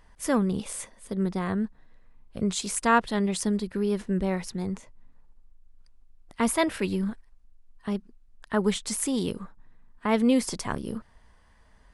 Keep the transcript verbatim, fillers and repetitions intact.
"So nice," said Madame, and she stopped under some degree of embarrassment. "I sent for you. I I wish to see you. I have news to tell you."